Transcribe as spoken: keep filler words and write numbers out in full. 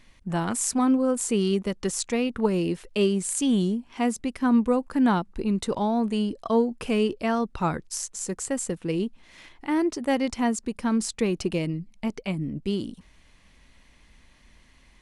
Thus, one will see that the straight wave A C has become broken up into all the O K L parts successively, and that it has become straight again at N B.